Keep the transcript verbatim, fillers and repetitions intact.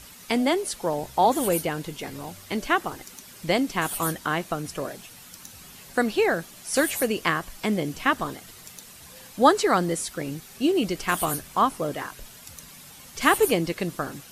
and then scroll all the way down to General and tap on it. Then tap on iPhone storage. From here, search for the app and then tap on it. Once you're on this screen, you need to tap on Offload App. Tap again to confirm.